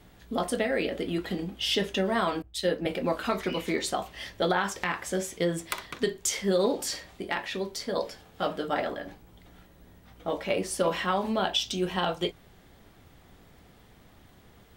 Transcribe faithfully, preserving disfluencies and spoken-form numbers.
Lots of area that you can shift around to make it more comfortable for yourself. The last axis is the tilt, the actual tilt of the violin. Okay, so how much do you have the